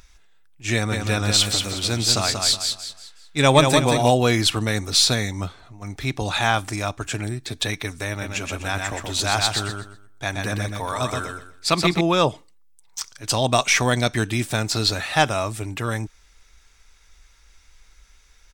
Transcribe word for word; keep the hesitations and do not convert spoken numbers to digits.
Jim and Dennis for those insights. You know, one thing will always remain the same. When people have the opportunity to take advantage of a natural disaster, pandemic, or other, some people will. It's all about shoring up your defenses ahead of and during